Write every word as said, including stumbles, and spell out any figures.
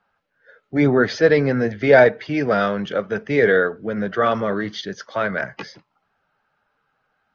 We were sitting in the V I P lounge of the theatre when the drama reached its climax.